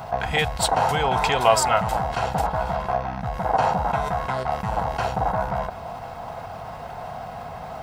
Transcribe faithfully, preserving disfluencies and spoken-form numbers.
A hit will kill us now.